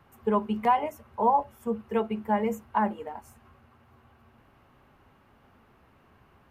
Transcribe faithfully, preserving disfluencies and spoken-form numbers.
tropicales o subtropicales áridas.